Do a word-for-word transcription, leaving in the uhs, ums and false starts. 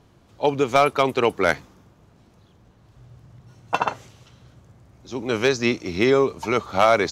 op de velkant erop leggen. Dat is ook een vis die heel vlug gaar is.